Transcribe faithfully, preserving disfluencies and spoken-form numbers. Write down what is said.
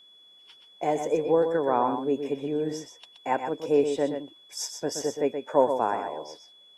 As a workaround, we could use application-specific profiles.